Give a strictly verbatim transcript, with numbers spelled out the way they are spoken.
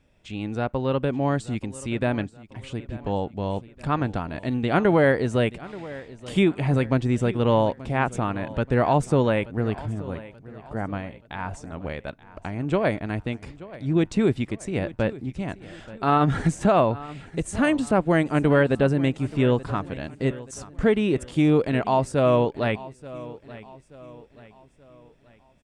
jeans up a little bit more so you can see them, and actually people will comment on it. And the underwear is like cute, has like a bunch of these like little cats on it, but they're also like really kind of like grab my ass in a way that I enjoy, and I think you would too if you could see it, but you can't. Um, so it's time to stop wearing underwear that doesn't make you feel confident. It's pretty, it's cute, and it also like